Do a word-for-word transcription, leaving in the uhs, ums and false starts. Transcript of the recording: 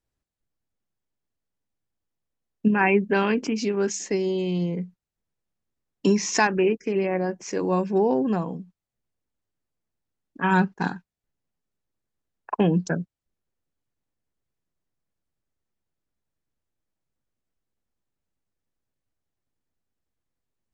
Mas antes de você em saber que ele era seu avô ou não? Ah, tá. Conta.